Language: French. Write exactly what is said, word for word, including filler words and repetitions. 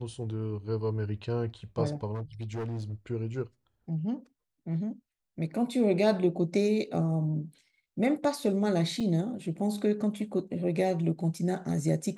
notion de rêve américain qui passe Voilà. par l'individualisme pur et dur. Mhm, mhm. Mais quand tu regardes le côté, euh, même pas seulement la Chine, hein, je pense que quand tu co- regardes le continent asiatique